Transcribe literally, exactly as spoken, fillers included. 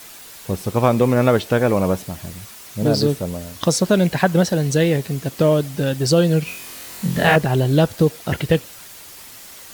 فالثقافه عندهم ان انا بشتغل وانا بسمع حاجه. انا بالظبط. لسه ما خاصة انت حد مثلا زيك، انت بتقعد ديزاينر، انت قاعد على اللابتوب اركيتكت،